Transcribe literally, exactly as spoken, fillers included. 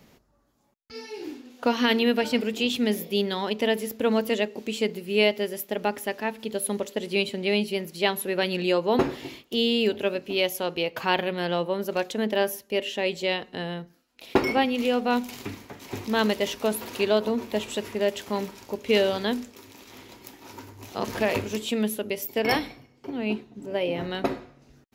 Kochani, my właśnie wróciliśmy z Dino i teraz jest promocja, że jak kupi się dwie te ze Starbucksa kawki, to są po cztery dziewięćdziesiąt dziewięć, więc wzięłam sobie waniliową i jutro wypiję sobie karmelową. Zobaczymy, teraz pierwsza idzie yy, waniliowa. Mamy też kostki lodu, też przed chwileczką kupione. Ok, wrzucimy sobie style, no i wlejemy.